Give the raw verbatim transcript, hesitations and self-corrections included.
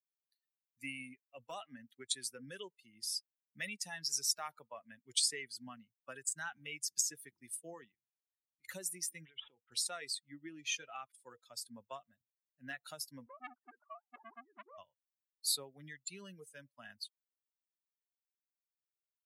The abutment, which is the middle piece, many times is a stock abutment, which saves money, but it's not made specifically for you. Because these things are so precise, you really should opt for a custom abutment. And that custom abutment. So when you're dealing with implants,